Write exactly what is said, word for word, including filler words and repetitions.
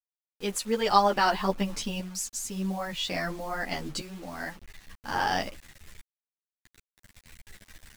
it's really all about helping teams see more, share more, and do more. Uh,